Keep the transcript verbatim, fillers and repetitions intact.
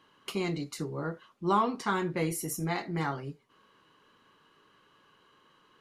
Candy Tour, longtime bassist Matt Malley